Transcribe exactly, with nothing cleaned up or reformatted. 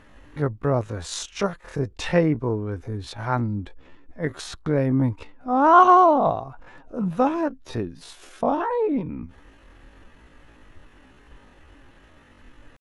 Your brother struck the table with his hand, exclaiming, "Ah, that is fine!"